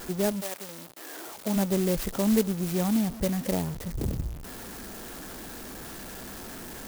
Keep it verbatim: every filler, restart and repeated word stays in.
vive a Berlino, una delle seconde divisioni appena create.